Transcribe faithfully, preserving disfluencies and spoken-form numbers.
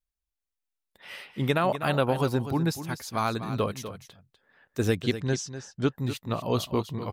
In genau, in genau einer Woche, Woche sind Bundestagswahlen in Deutschland. Das Ergebnis wird nicht nur Auswirkungen auf